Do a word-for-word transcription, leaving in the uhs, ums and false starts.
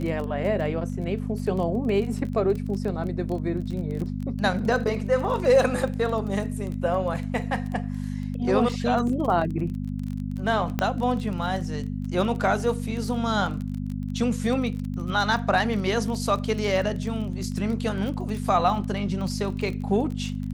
ela era, eu assinei, funcionou um mês e parou de funcionar, me devolveram o dinheiro. Não, ainda bem que devolveram, né? Pelo menos então. Eu, eu achei caso... um milagre. Não, tá bom demais. Eu, no caso, eu fiz uma... Tinha um filme na, na Prime mesmo, só que ele era de um streaming que eu nunca ouvi falar, um trem de não sei o que, Cult.